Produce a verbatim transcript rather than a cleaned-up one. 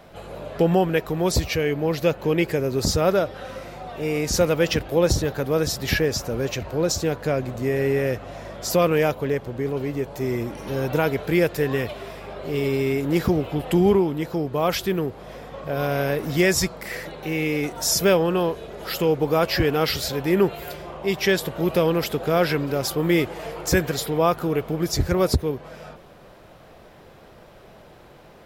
Po mom nekom osjećaju možda ko nikada do sada. I sada Večer Polesnjaka, dvadeset šesta Večer Polesnjaka, gdje je stvarno jako lijepo bilo vidjeti e, drage prijatelje i njihovu kulturu, njihovu baštinu, e, jezik i sve ono što obogaćuje našu sredinu. I često puta ono što kažem da smo mi centar Slovaka u Republici Hrvatskoj.